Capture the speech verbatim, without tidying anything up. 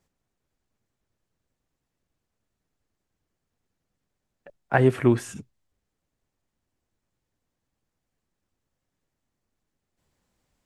اي فلوس.